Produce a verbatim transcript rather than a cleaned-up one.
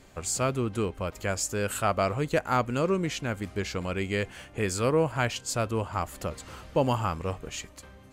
صد و دو پادکست خبرهای ابنا رو میشنوید به شماره هزار و هشتصد و هفتاد. با ما همراه باشید.